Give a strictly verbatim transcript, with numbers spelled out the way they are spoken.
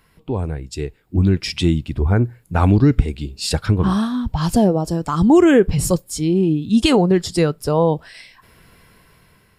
또 하나 이제 오늘 주제이기도 한 나무를 베기 시작한 겁니다. 아, 맞아요. 맞아요. 나무를 뱄었지. 이게 오늘 주제였죠.